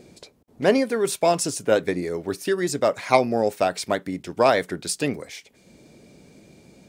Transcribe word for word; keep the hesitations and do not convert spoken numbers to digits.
Many of the responses to that video were theories about how moral facts might be derived or distinguished.